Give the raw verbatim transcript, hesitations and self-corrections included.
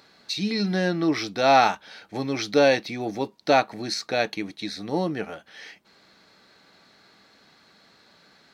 Сильная нужда вынуждает его вот так выскакивать из номера